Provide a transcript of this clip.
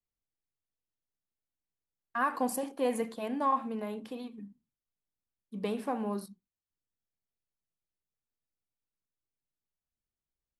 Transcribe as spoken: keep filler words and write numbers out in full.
Ah, com certeza, que é enorme, né? Incrível. E bem famoso.